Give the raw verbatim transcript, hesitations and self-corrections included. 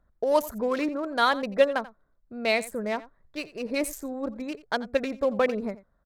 ਉਸ ਗੋਲੀ ਨੂੰ ਨਾ ਨਿਗਲਨਾ। ਮੈਂ ਸੁਣਿਆ ਕੀ ਇਹ ਸੂਰ ਦੀ ਅੰਤੜੀ ਤੋਂ ਬਣੀ ਹੈ।